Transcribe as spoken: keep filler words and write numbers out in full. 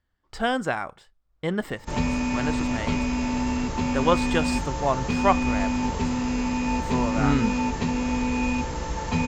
Turns out, in the fifties, when this was made, there was just the one proper airport for um, mm.